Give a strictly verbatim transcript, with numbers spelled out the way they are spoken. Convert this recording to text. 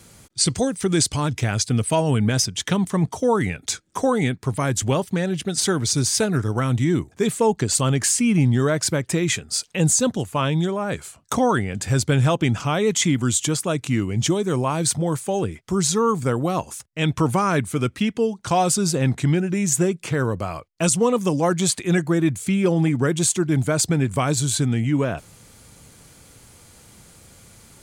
Support for this podcast and the following message come from Corient. Corient provides wealth management services centered around you. They focus on exceeding your expectations and simplifying your life. Corient has been helping high achievers just like you enjoy their lives more fully, preserve their wealth, and provide for the people, causes, and communities they care about. As one of the largest integrated fee-only registered investment advisors in the U S